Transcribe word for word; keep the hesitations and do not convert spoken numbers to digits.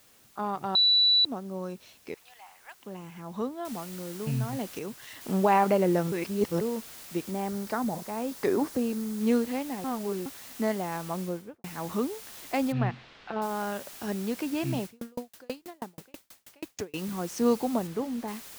Ờ, ờ, mọi người, kiểu như là, rất là hào hứng á, mọi người luôn nói Ừm. là, kiểu, "Wow, đây là lần luôn Việt Nam có một cái kiểu phim như thế này nên là mọi người rất là hào hứng." Ê, nhưng mà, Ừm. ờ, hình như cái Dế Ừm. Mèn Phiêu Lưu Ký nó là một cái cái truyện hồi xưa của mình, đúng hông ta?